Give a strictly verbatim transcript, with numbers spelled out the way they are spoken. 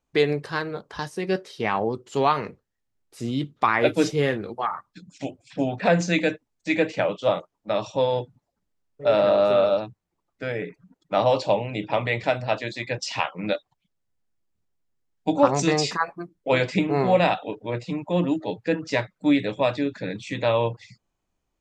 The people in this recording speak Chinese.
边看呢，它是一个条状，几百呃，不，千哇，俯俯瞰是一个这个条状，然后那个条状，呃，对，然后从你旁边看它就是一个长的。不过之前旁边看，我有听过嗯，啦，我我听过，如果更加贵的话，就可能去到